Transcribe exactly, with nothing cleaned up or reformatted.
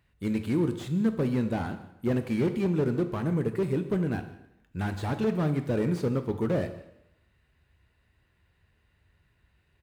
இன்னைக்கு ஒரு சின்ன பையன் தான் எனக்கு ஏடிஎம்ல இருந்து பணம் எடுக்க ஹெல்ப் பண்ணினான். நான் சாக்லேட் வாங்கி தரேன்னு சொன்னப்போ கூட